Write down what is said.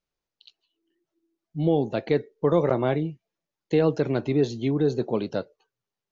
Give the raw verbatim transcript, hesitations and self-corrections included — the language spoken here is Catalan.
Molt d'aquest programari té alternatives lliures de qualitat.